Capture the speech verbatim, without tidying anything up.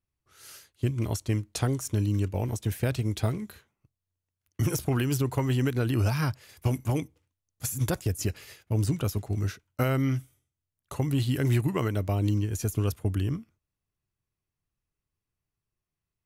hier hinten aus dem Tanks eine Linie bauen, aus dem fertigen Tank. Das Problem ist nur, kommen wir hier mit einer Linie. Ah, warum, warum, was ist denn das jetzt hier? Warum zoomt das so komisch? Ähm, kommen wir hier irgendwie rüber mit einer Bahnlinie, ist jetzt nur das Problem.